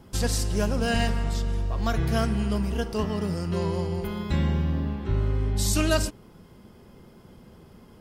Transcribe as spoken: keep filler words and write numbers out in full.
Si a lo lejos va marcando mi retorno. Son las